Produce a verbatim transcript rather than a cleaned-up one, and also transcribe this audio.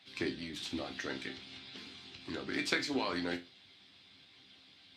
get used to not drinking. You know, but it takes a while, you know.